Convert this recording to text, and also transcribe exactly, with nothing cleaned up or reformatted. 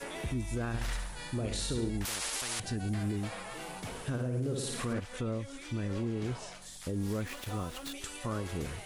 With that, my soul fainted in me. Had I not spread forth my wings and rushed aloft to find him.